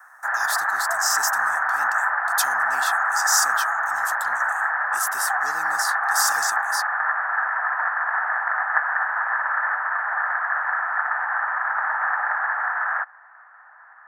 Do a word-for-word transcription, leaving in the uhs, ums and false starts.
Obstacles consistently impending, determination is essential in overcoming them. It's this willingness, decisiveness,